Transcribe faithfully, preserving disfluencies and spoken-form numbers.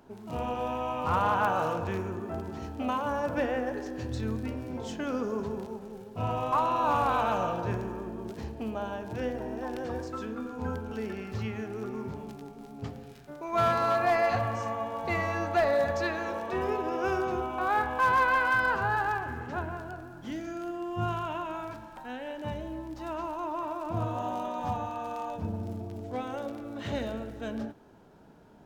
I'll do my best to be true. I'll do my best to please you. What else is there to do? You are an angel from heaven.